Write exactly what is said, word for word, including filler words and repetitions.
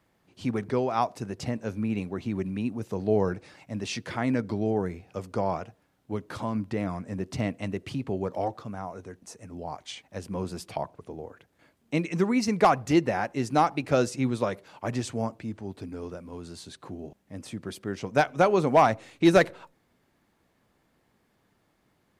he would go out to the tent of meeting where he would meet with the Lord, and the Shekinah glory of God would come down in the tent, and the people would all come out of their tents and watch as Moses talked with the Lord. And the reason God did that is not because he was like, I just want people to know that Moses is cool and super spiritual. That, that wasn't why. He's like,